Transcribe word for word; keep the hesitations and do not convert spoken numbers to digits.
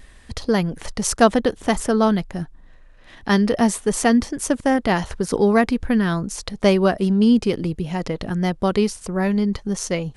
at length discovered at Thessalonica, and as the sentence of their death was already pronounced, they were immediately beheaded and their bodies thrown into the sea.